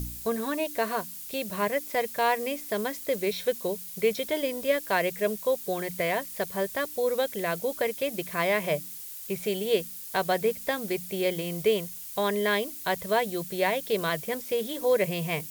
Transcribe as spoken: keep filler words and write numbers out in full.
उन्होंने कहा कि भारत सरकार ने समस्त विश्व को डिजिटल इंडिया कार्यक्रम को पूर्णतया सफलतापूर्वक लागू करके दिखाया है, इसीलिए अब अधिकतम वित्तीय लेन देन ऑनलाइन अथवा यूपीआई के माध्यम से ही हो रहे हैं।